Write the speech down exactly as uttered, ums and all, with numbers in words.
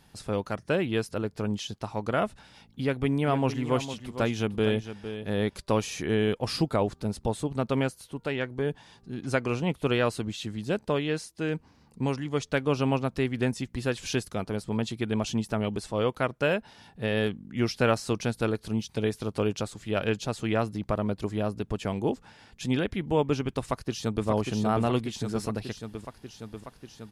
swoją kartę, jest elektroniczny tachograf i jakby nie ma, jakby możliwości, nie ma możliwości tutaj, żeby, tutaj, żeby ktoś oszukał w ten sposób. Natomiast tutaj jakby zagrożenie, które ja osobiście widzę, to jest możliwość tego, że można w tej ewidencji wpisać wszystko. Natomiast w momencie, kiedy maszynista miałby swoją kartę, już teraz są często elektroniczne rejestratory czasów, czasu jazdy i parametrów jazdy pociągów, czy nie lepiej byłoby, żeby to faktycznie odbywało faktycznie się na analogicznych zasadach, jak, faktycznie odby, faktycznie odby, faktycznie